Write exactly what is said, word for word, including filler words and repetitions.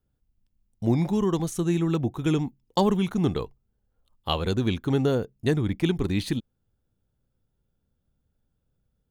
മുൻകൂർ ഉടമസ്ഥതയിലുള്ള ബുക്കുകളും അവർ വിൽക്കുന്നുണ്ടോ? അവർ അത് വിൽക്കുമെന്ന് ഞാൻ ഒരിക്കലും പ്രതീക്ഷിച്ചില്ല.